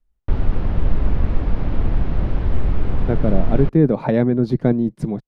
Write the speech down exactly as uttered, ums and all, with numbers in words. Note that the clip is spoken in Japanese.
だからある程度早めの時間にいつも